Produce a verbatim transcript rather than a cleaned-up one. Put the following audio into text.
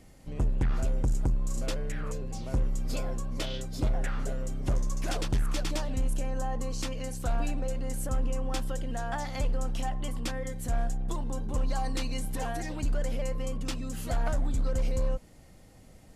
We made this song in one fucking night. I ain't gon' cap this murder time. Boom, boom, boom, y'all niggas die. When you go to heaven, do you fly? Or when you go to hell?